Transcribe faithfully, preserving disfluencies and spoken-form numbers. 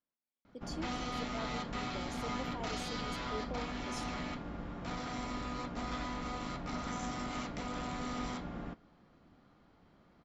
The two keys above the eagle signify the city's papal history.